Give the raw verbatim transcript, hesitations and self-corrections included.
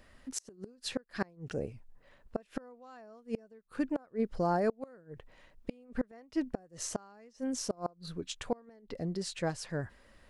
and salutes her kindly. But for a while the other could not reply a word, being prevented by the sighs and sobs which torment and distress her.